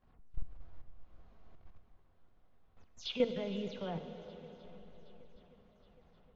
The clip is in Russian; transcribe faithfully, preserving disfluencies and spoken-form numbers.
Че зависла?